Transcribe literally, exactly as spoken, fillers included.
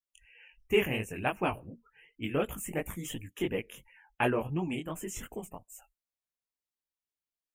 Thérèse Lavoie-Roux est l'autre sénatrice du Québec alors nommée dans ces circonstances.